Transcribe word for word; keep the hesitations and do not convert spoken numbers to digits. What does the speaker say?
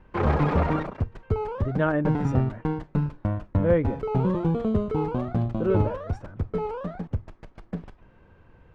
Did not end up the same way. Very good. A little bit better this time.